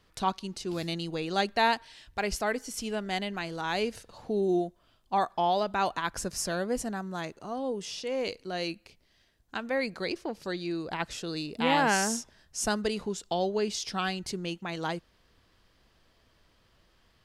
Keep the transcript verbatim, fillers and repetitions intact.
talking to in any way like that. But I started to see the men in my life who are all about acts of service. And I'm like, oh, shit. Like, I'm very grateful for you, actually, yeah. as somebody who's always trying to make my life